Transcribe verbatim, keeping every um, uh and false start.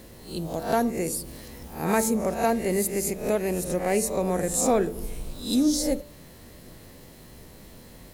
importantes, la más importante en este sector de nuestro país como Repsol, y un sector